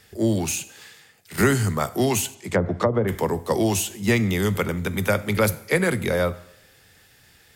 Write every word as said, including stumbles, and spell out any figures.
uusi ryhmä, uusi ikään kuin kaveriporukka, uusi jengi ympärille, mitä, mitä, minkälaista energiaa ja